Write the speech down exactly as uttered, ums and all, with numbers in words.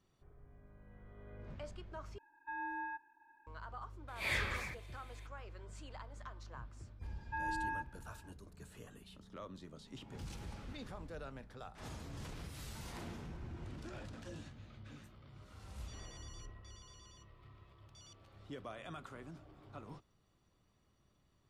Es gibt noch viel, aber offenbar ist Thomas Craven Ziel eines Anschlags. Da ist jemand bewaffnet und gefährlich. Was glauben Sie, was ich bin? Wie kommt er damit klar? Hier bei Emma Craven? Hallo?